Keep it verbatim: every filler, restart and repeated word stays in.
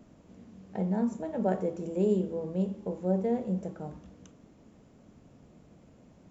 announcement about the delay were made over the intercom